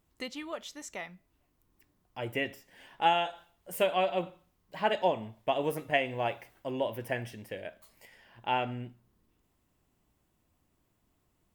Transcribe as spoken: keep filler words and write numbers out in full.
Did you watch this game? I did. Uh, so I, I had it on, but I wasn't paying like a lot of attention to it. Um,